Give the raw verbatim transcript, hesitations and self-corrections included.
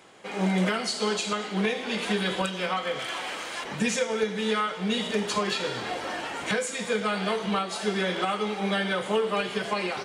und in ganz Deutschland unendlich viele Freunde haben. Diese wollen wir nicht enttäuschen. Herzlichen Dank nochmals für die Einladung und eine erfolgreiche Feier.